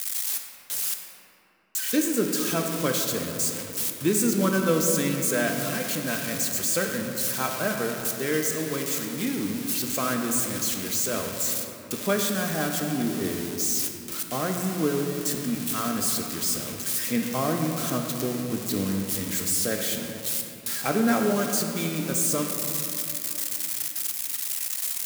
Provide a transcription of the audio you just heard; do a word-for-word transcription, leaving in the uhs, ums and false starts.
This is a tough question. This is one of those things that I cannot answer for certain. However, there's a way for you to find this answer yourself. The question I have for you is, are you willing to be honest with yourself? And are you comfortable with doing introspection? I do not want to be a some